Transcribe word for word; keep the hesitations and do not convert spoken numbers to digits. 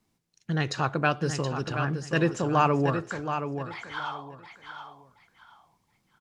And I talk about this all the time, that it's a lot of work. It's a lot of work.